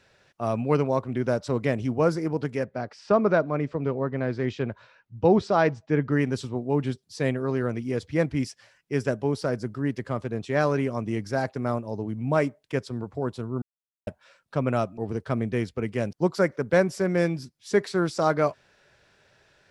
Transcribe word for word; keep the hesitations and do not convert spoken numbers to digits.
uh, more than welcome to do that. So again, he was able to get back some of that money from the organization. Both sides did agree, and this is what Woj was saying earlier on the E S P N piece, is that both sides agreed to confidentiality on the exact amount, although we might get some reports and rumors coming up over the coming days. But again, looks like the Ben Simmons Sixers saga